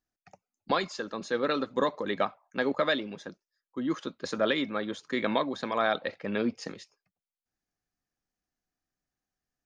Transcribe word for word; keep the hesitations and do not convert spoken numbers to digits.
Maitselt on see võrreldav brokoliga, nagu ka välimuselt, kui juhtute seda leidma just kõige magusamal ajal ehk enne õitsemist.